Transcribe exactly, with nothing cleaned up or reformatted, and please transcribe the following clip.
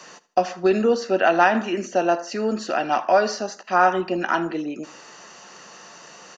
Auf Windows wird allein die Installation zu einer äußerst haarigen Angelegenheit.